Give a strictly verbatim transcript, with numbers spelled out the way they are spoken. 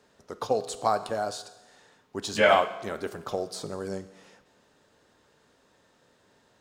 the Cults podcast, which is yeah. about, you know, different cults and everything.